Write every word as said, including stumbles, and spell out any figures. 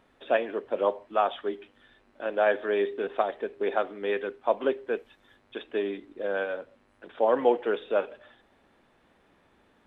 Signs were put up last week, and I've raised the fact that we haven't made it public, that just to uh, inform motorists that